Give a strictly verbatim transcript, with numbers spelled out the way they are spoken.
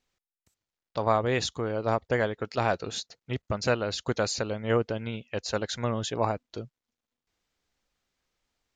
Ta vajab eeskuju ja tahab tegelikult lähedust, nipp on selles, kuidas selleni jõuda nii, et see oleks mõnus ja vahetu.